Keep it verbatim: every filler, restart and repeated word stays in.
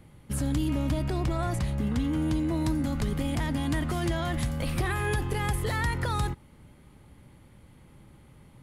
El sonido de tu voz y mi mundo vuelve a ganar color, dejando atrás la